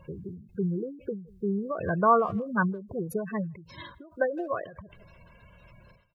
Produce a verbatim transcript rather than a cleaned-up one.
từng, từng lúc từng tí gọi là đo lọ nước mắm đến củ sơ hành thì lúc đấy mới gọi là thật.